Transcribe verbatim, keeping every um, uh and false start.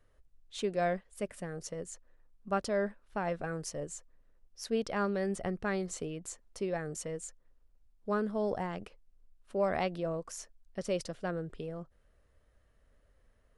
Sugar, six ounces. Butter, five ounces. Sweet almonds and pine seeds, two ounces. One whole egg. Four egg yolks. A taste of lemon peel.